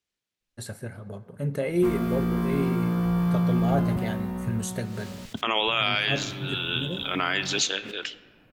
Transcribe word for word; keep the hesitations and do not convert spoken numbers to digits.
اسافرها برضو. انت ايه برضو، ايه تطلعاتك يعني في المستقبل؟ انا والله يعني عايز، حاجة في دماغك؟ انا عايز اسافر